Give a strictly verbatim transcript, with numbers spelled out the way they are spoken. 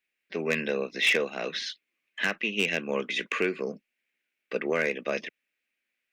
the window of the show house, happy he had mortgage approval, but worried about the